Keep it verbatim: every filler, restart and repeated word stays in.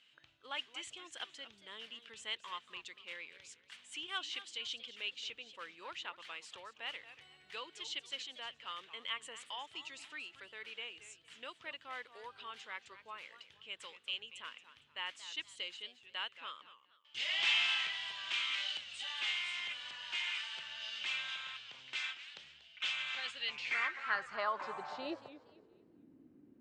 Like discounts up to ninety percent off major carriers. See how ShipStation can make shipping for your Shopify store better. Go to ship station dot com and access all features free for thirty days. No credit card or contract required. Cancel anytime. That's ship station dot com. President Trump has hailed to the chief